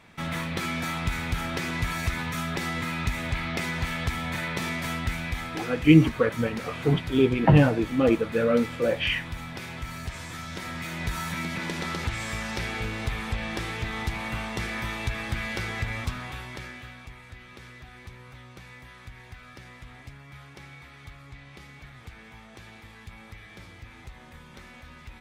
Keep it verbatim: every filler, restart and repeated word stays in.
The gingerbread men are forced to live in houses made of their own flesh.